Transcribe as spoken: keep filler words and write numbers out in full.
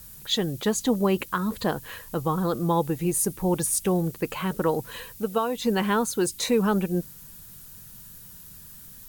Just a week after a violent mob of his supporters stormed the Capitol. The vote in the House was two hundred